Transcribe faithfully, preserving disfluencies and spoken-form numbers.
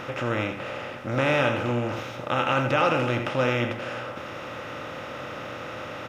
victory man who uh, undoubtedly played